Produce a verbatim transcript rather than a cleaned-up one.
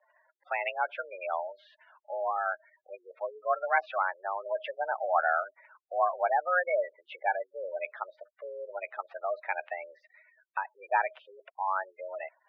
planning out your meals, or before you go to the restaurant, knowing what you're going to order, or whatever it is that you got to do when it comes to food, when it comes to those kind of things, uh, you got to keep on doing it.